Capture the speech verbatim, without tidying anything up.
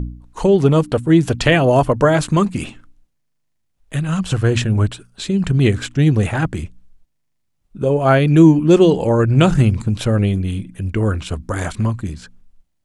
cold enough to freeze the tail off a brass monkey. An observation which seemed to me extremely happy, though I knew little or nothing concerning the endurance of brass monkeys.